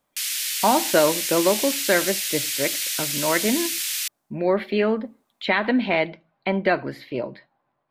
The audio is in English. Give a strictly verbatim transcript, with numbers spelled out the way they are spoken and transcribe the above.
Also, the local service districts of Norden, Moorfield, Chatham Head and Douglasfield.